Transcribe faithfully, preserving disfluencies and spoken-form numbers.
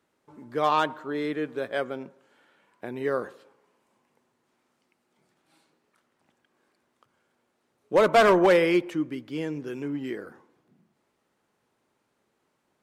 God created the heaven and the earth. What a better way to begin the new year